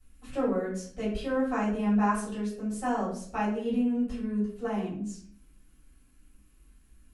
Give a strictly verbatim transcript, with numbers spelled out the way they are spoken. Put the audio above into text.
Afterwards, they purify the ambassadors themselves by leading them through the flames.